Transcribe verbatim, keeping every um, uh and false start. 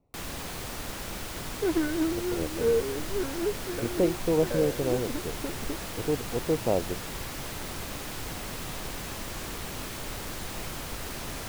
絶対一生がしないとダメだって。音、音さ、絶